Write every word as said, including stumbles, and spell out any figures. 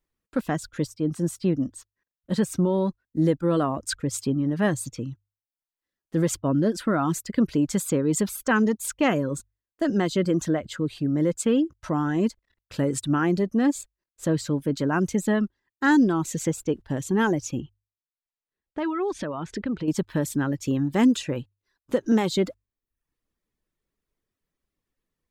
profess Christians and students at a small liberal arts Christian university. The respondents were asked to complete a series of standard scales that measured intellectual humility, pride, closed-mindedness, social vigilantism, and narcissistic personality. They were also asked to complete a personality inventory that measured